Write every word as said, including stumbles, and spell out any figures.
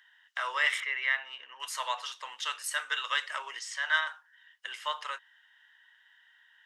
اواخر يعني نقول سبعتاشر تمنتاشر ديسمبر لغايه اول السنه. الفتره